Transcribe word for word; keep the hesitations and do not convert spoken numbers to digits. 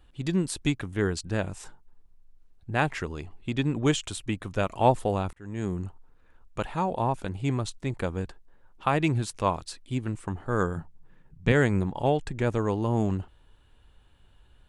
He didn't speak of Vera's death. Naturally, he didn't wish to speak of that awful afternoon, but how often he must think of it, hiding his thoughts even from her, bearing them altogether alone.